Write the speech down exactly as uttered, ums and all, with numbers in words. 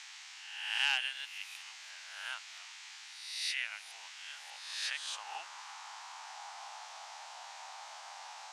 Ärendet i kronen. Sedan konungen och sex ombord.